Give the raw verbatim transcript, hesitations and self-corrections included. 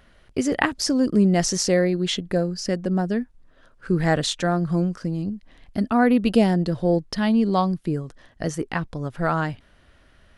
"Is it absolutely necessary we should go?" said the mother, who had a strong home-clinging, and already began to hold tiny Longfield as the apple of her eye.